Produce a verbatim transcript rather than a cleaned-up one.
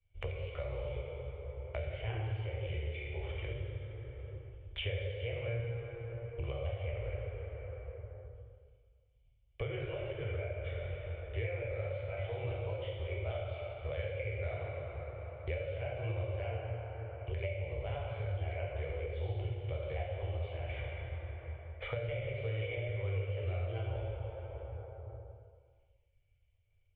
Todos кого Александр Сергеевич Пушкин. Часть первая, глава первая. Повезло тебе, брат. Первый раз пошел на почту и бац, твоя телеграмма. Я сразу на вокзал, глянь, улыбался, нажал первые зубы, подглядывал на Сашу. В хозяйке своей говорится на одного.